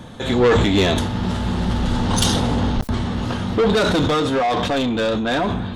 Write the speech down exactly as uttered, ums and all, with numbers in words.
Make it work again. We've got the buzzer all cleaned up now.